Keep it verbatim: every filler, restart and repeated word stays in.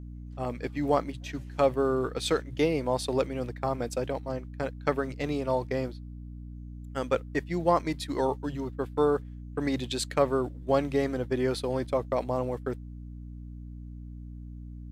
Um, if you want me to cover a certain game, also let me know in the comments. I don't mind covering any and all games. Um, but if you want me to, or, or you would prefer for me to just cover one game in a video, so only talk about Modern Warfare